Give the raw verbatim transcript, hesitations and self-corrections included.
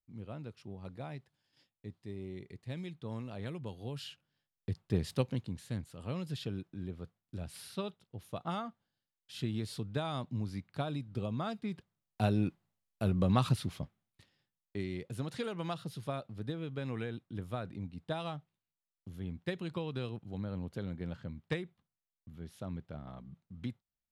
מירנדה, כשהוא הגה את, את, את המילטון, היה לו בראש את uh, Stop Making Sense. הרעיון הזה של לבט... לעשות הופעה שיסודה מוזיקלית דרמטית על, על במה חשופה. Uh, אז זה מתחיל על במה חשופה, ודייוויד בן עולה לבד עם גיטרה, ועם טייפ ריקורדר, ואומר, אני רוצה לנגן לכם טייפ, ושם את הביט